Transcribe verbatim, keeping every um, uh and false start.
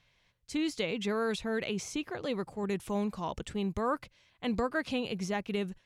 Tuesday, jurors heard a secretly recorded phone call between Burke and Burger King executive